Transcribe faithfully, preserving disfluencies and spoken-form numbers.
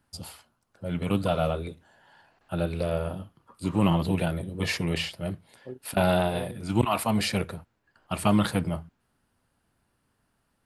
للأسف. اللي بيرد على ال- على الزبون على طول، يعني وش لوش، تمام. اه. فالزبون قرفان من الشركة، قرفان من الخدمة.